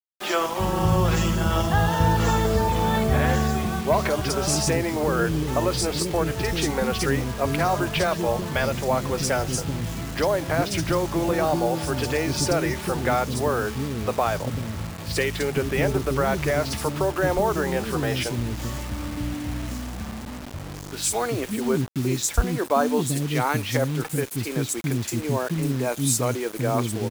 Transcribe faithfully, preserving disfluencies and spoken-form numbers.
Welcome to the Sustaining Word, a listener-supported teaching ministry of Calvary Chapel, Manitowoc, Wisconsin. Join Pastor Joe Guglielmo for today's study from God's Word, the Bible. Stay tuned at the end of the broadcast for program ordering information. This morning, if you would, please turn in your Bibles to John chapter fifteen as we continue our in-depth study of the Gospel of